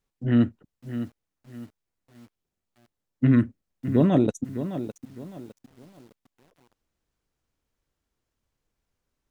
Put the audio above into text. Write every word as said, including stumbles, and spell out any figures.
مم. مم. مم. جون ولا جون ولا جون ولا